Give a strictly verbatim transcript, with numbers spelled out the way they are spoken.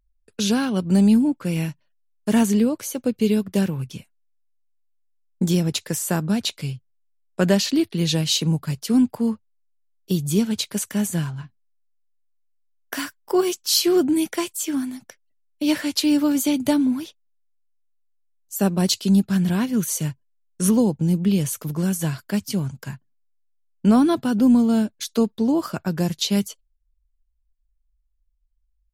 жалобно мяукая, разлегся поперек дороги. Девочка с собачкой подошли к лежащему котенку, и девочка сказала: «Какой чудный котенок! Я хочу его взять домой». Собачке не понравился злобный блеск в глазах котенка, но она подумала, что плохо огорчать